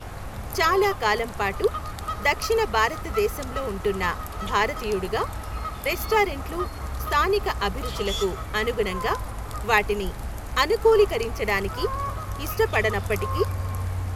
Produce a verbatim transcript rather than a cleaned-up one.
చాలా కాలం పాటు దక్షిణ భారతదేశంలో ఉంటున్న భారతీయుడుగా, రెస్టారెంట్లు స్థానిక అభిరుచులకు అనుగుణంగా వాటిని అనుకూలీకరించడానికి ఇష్టపడనప్పటికీ,